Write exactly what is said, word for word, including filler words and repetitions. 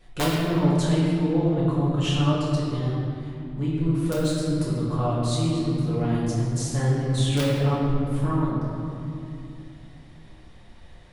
Gavin will take all McCormick shouted again, leaping first into the car, seizing the reins and standing straight up in front.